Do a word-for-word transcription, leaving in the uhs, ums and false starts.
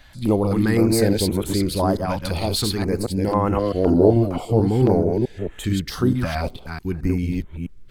you know, one of the main symptoms, it seems like, to have something that's non-hormonal to treat that would be